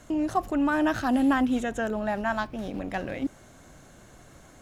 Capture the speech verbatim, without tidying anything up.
ขอบคุณมากนะคะนานๆทีจะเจอโรงแรมน่ารักอย่างนี้เหมือนกันเลย